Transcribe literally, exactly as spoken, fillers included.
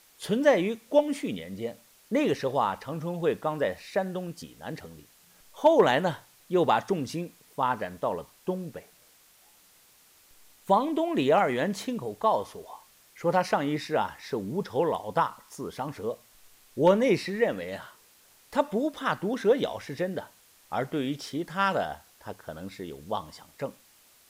存在于光绪年间。那个时候啊，长春会刚在山东济南成立，后来呢，又把重心发展到了东北。房东李二元亲口告诉我，说他上一世啊是无丑老大自伤蛇。我那时认为啊，他不怕毒蛇咬是真的，而对于其他的，他可能是有妄想症。